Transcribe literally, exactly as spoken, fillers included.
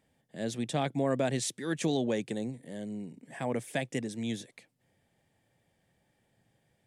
as we talk more about his spiritual awakening and how it affected his music.